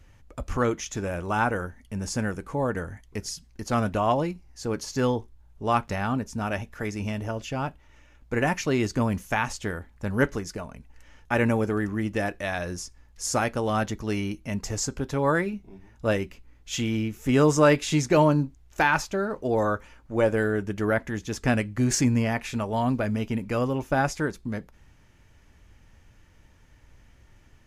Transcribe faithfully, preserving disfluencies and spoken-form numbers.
approach to the ladder in the center of the corridor. It's it's on a dolly, so it's still locked down. It's not a crazy handheld shot, but it actually is going faster than Ripley's going. I don't know whether we read that as psychologically anticipatory, mm-hmm. like she feels like she's going faster, or whether the director's just kind of goosing the action along by making it go a little faster. It's